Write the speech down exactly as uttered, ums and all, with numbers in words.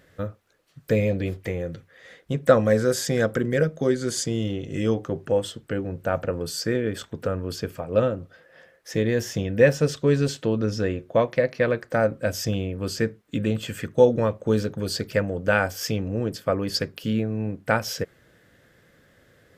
Entendo, entendo. Então, mas assim, a primeira coisa assim, eu que eu posso perguntar pra você, escutando você falando, seria assim, dessas coisas todas aí, qual que é aquela que tá assim, você identificou alguma coisa que você quer mudar assim muito? Você falou isso aqui não tá certo.